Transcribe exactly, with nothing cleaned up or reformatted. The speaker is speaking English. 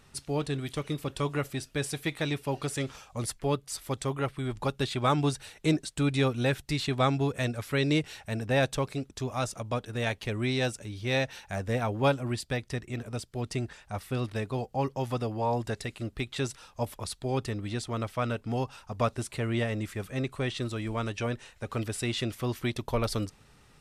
Sport, and we're talking photography, specifically focusing on sports photography. We've got the Shivambus in studio, Lefty Shivambu and Afreni, and they are talking to us about their careers here. Uh, they are well respected in the sporting uh, field. They go all over the world uh, taking pictures of a sport, and we just want to find out more about this career. And if you have any questions or you want to join the conversation, feel free to call us on